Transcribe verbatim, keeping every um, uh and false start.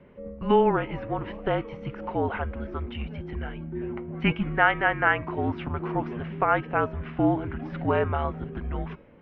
Laura is one of thirty-six call handlers on duty tonight, taking nine nine nine calls from across the five thousand four hundred square miles of the North